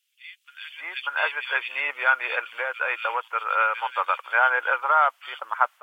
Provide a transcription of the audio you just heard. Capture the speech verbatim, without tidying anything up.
جديد من أجل تجنيب يعني البلاد أي توتر منتظر. يعني الإضراب في محطة